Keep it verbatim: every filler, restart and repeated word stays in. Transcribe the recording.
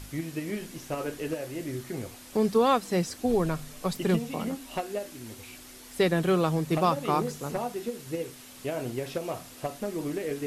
yüzde yüz isabet eder diye bir hüküm yok. Hon tog av sig skorna och strumporna. Sedan rullade hon tillbaka axlarna. Sadece zevk, yani yaşama, tatma yoluyla elde